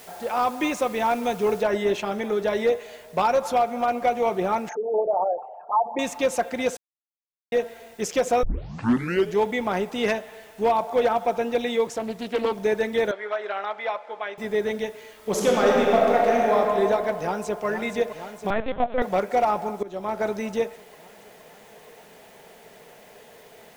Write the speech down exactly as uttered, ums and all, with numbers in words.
कि आप भी इस अभियान में जुड़ जाइए, शामिल हो जाइए। भारत स्वाभिमान का जो अभियान शुरू हो रहा है, आप भी इसके सक्रिय, इसके सदस्य जो भी माहिती है वो आपको यहाँ पतंजलि योग समिति के लोग दे देंगे, रवि भाई राणा भी आपको माहिती दे देंगे। उसके माहिती पत्रक हैं वो आप ले जाकर ध्यान से पढ़ लीजिए, माहिती पत्रक भरकर आप उनको जमा कर दीजिए।